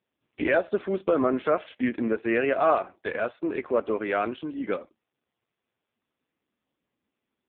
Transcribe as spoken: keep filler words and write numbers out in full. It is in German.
Die erste Fußballmannschaft spielt in der Serie A, der ersten ecuadorianischen Liga.